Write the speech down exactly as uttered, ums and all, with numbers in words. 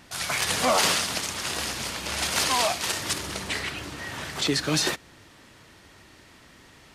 Cheers, guys.